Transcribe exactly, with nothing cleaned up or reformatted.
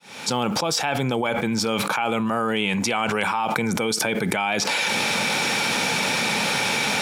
zone, plus having the weapons of Kyler Murray and DeAndre Hopkins, those type of guys.